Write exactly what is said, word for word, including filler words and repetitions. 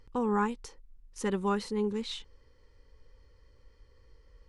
"All right," said a voice in English.